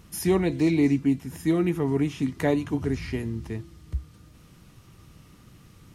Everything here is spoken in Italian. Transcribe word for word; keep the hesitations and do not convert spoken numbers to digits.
L'azione delle ripetizioni favorisce il carico crescente.